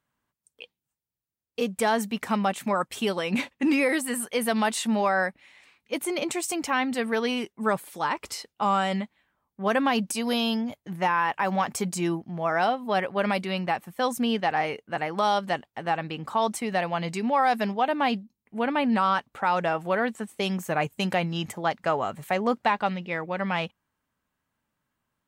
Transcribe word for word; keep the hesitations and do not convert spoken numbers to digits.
it does become much more appealing. New Year's is, is a much more, it's an interesting time to really reflect on what am I doing that I want to do more of? What what am I doing that fulfills me, that I that I love, that that I'm being called to, that I want to do more of? And what am I what am I not proud of? What are the things that I think I need to let go of? If I look back on the year, what are my